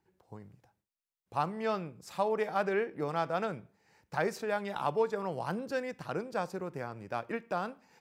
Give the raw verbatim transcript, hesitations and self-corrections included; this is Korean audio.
보입니다. 반면 사울의 아들 요나단은 다윗을 향해 아버지와는 완전히 다른 자세로 대합니다. 일단